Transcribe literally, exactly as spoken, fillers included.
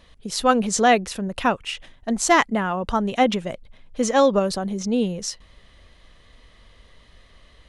He swung his legs from the couch, and sat now upon the edge of it, his elbows on his knees.